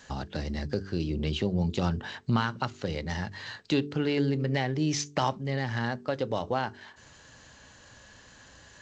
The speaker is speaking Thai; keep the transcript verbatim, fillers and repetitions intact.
เลยนะก็คืออยู่ในช่วงวงจร Mark up phase นะฮะจุด preliminary stop เนี่ยนะฮะก็จะบอกว่า